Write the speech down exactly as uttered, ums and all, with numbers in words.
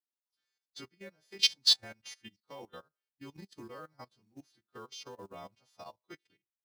To be an efficient hands-free coder, you'll need to learn how to move the cursor around a file quickly.